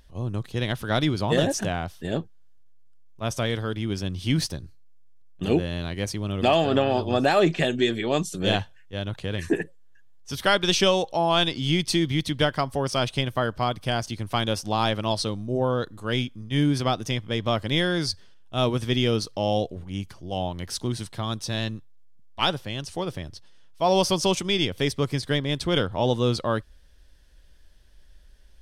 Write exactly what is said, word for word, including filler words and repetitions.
Oh, no kidding. I forgot he was on yeah. that staff. Yep. Last I had heard, he was in Houston. Nope. And then I guess he went over. No, no. Well, now he can be if he wants to be. Yeah. Yeah. No kidding. Subscribe to the show on YouTube, youtube.com forward slash Cane and Fire Podcast. You can find us live and also more great news about the Tampa Bay Buccaneers uh, with videos all week long. Exclusive content by the fans, for the fans. Follow us on social media, Facebook, Instagram, and Twitter. All of those are